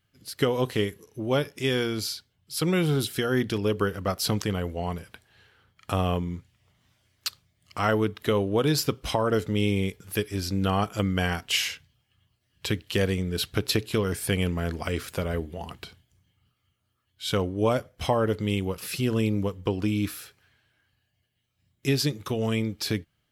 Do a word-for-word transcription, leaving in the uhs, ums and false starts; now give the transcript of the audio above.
go, okay, what is, sometimes I was very deliberate about something I wanted. Um, I would go, what is the part of me that is not a match to getting this particular thing in my life that I want? So what part of me, what feeling, what belief isn't going to